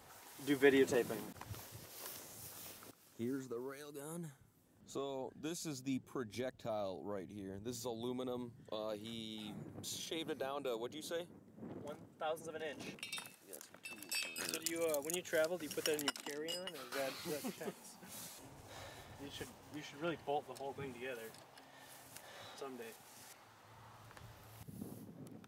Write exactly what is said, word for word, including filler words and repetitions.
do videotaping. Here's the railgun. So this is the projectile right here. This is aluminum. Uh, he shaved it down to, what'd you say? One thousandth of an inch. Yeah, some tools. So do you, uh, when you travel, do you put that in your carry-on, or is that, that checks? You should, you should really bolt the whole thing together someday.